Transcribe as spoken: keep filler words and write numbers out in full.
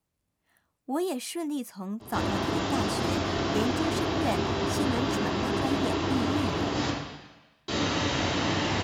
我也顺利从早稻田大学研究生院新闻传播专业毕业了。